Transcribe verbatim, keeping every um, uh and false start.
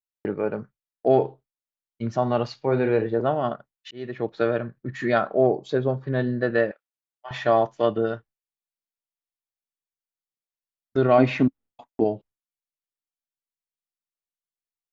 Varım. O insanlara spoiler vereceğiz ama şeyi de çok severim. Üçü yani o sezon finalinde de aşağı atladı. The Russian Basketball.